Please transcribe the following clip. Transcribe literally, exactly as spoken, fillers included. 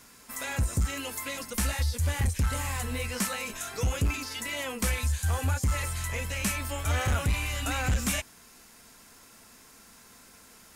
Fast, I send no films to flash and pass. Die niggas late, go and meet your damn grades. On my stats, ain't they ain't from around here, niggas.